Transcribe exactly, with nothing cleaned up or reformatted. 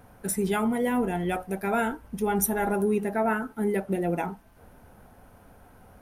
Que si Jaume llaura en lloc de cavar, Joan serà reduït a cavar en lloc de llaurar.